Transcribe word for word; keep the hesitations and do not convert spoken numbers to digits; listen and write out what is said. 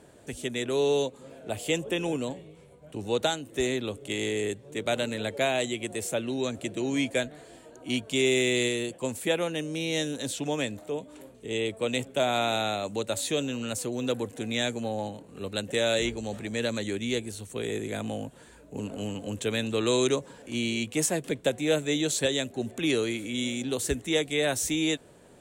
Te generó la gente en uno, tus votantes, los que te paran en la calle, que te saludan, que te ubican y que confiaron en mí en, en su momento, eh, con esta votación en una segunda oportunidad, como lo planteaba ahí, como primera mayoría, que eso fue, digamos, un, un, un tremendo logro, y que esas expectativas de ellos se hayan cumplido, y, y lo sentía que así.